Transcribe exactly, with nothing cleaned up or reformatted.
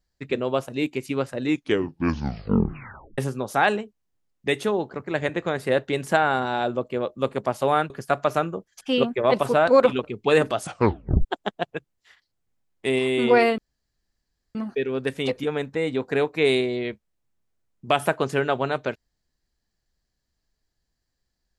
que no va a salir, que sí va a salir, que a veces no sale. De hecho, creo que la gente con ansiedad piensa lo que, lo que pasó antes, lo que está pasando, sí, lo que va a pasar futuro. Y lo que puede pasar. eh, bueno. Pero definitivamente yo creo que basta con ser una buena persona.